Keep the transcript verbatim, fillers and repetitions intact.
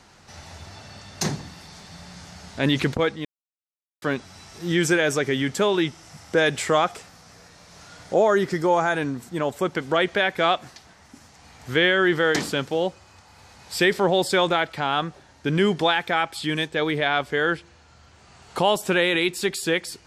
And you can put, you know, different, use it as like a utility bed truck, or you could go ahead and, you know, flip it right back up. Very, very simple. Safer Wholesale dot com. The new Black Ops unit that we have here. Calls today at eight six six,